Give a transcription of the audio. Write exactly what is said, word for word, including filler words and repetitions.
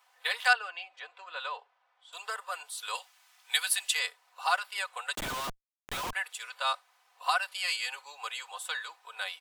డెల్టాలోని జంతువులలో సుందర్బన్స్లో నివసించే భారతీయ కొండ చిలువ, క్లౌడెడ్ చిరుత, భారతీయ ఏనుగు మరియు మొసళ్ళు ఉన్నాయి.